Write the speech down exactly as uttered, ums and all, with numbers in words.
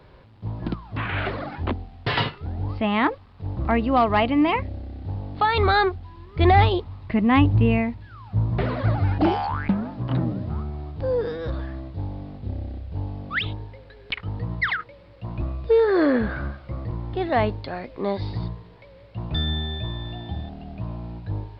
Sam? Are you all right in there? Fine, Mom. Good night. Good night, dear. Good night, darkness.